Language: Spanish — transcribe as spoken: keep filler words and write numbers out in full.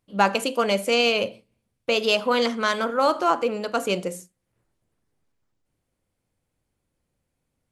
Va que sí con ese pellejo en las manos roto atendiendo pacientes.